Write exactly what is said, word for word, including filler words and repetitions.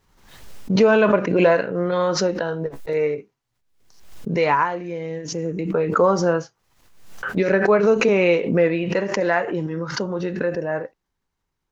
Yo en lo particular no soy tan de, de aliens, ese tipo de cosas. Yo recuerdo que me vi Interestelar y a mí me gustó mucho Interestelar